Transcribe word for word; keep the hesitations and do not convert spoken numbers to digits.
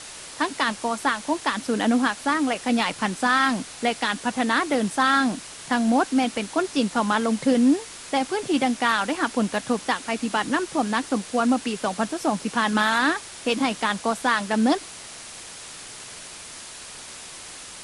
ทั้งการก่อสร้างโครงการศูนย์อนุรักษ์สร้างและขยายพันธุ์สร้างและการพัฒนาเดินสร้างทั้งหมดแม้นเป็นคนจีนเข้ามาลงทุนแต่พื้นที่ดังกล่าวได้รับผลกระทบจากภัยพิบัติน้ำท่วมหนักสมควรเมื่อปีสองพันสิบสองที่ผ่านมาเห็นให้การก่อสร้างดำเนิน